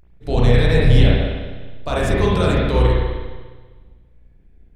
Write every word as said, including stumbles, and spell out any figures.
Poner energía. Parece contradictorio.